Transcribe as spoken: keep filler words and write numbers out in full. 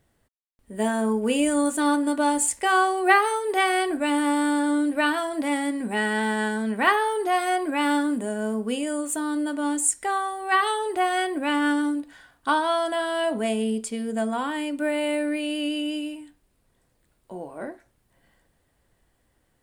The wheels on the bus go round and round, round and round, round and round. The wheels on the bus go round and round, on our way to the library. Or